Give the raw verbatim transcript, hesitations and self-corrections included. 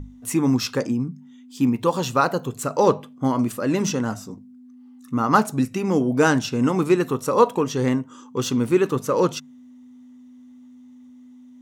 המאמצים המושקעים, כי מתוך השוואת התוצאות או המפעלים שנעשו. מאמץ בלתי מאורגן שאינו מביא לתוצאות כלשהן, או שמביא לתוצאות